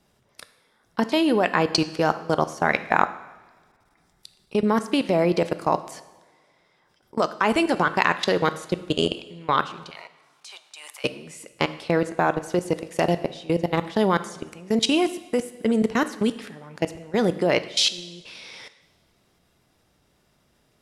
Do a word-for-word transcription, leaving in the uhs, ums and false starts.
I'll tell you what I do feel a little sorry about. It must be very difficult. Look, I think Ivanka actually wants to be in Washington to do things and cares about a specific set of issues and actually wants to do things. And she is this, I mean, the past week for Ivanka has been really good. She